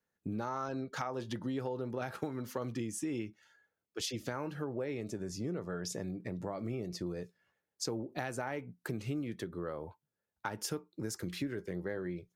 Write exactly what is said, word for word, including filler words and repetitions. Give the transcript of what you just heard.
non-college degree holding Black woman from D C, but she found her way into this universe and, and brought me into it. So as I continued to grow, I took this computer thing very